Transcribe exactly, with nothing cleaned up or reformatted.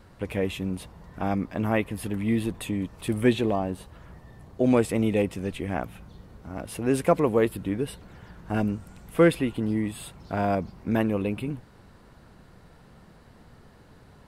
applications um, and how you can sort of use it to, to visualize almost any data that you have. Uh, so there's a couple of ways to do this. Um, firstly, you can use uh, manual linking.